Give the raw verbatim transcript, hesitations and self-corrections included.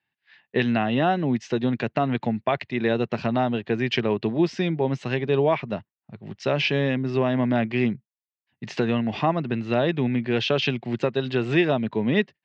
אל-נעיין הוא אצטדיון קטן וקומפקטי ליד התחנה המרכזית של האוטובוסים, בו משחקת אל-וחדה, הקבוצה שמזוהה עם המהגרים. אצטדיון מוחמד בן זייד הוא מגרשה של קבוצת אל-ג'זירה המקומית,